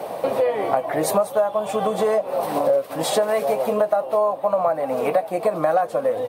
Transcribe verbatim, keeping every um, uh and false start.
আর Christmas তো এখন শুধু যে খ্রিস্টানরাই কেক কিনবে তার তো কোনো মানে নেই, এটা কেকের মেলা চলে।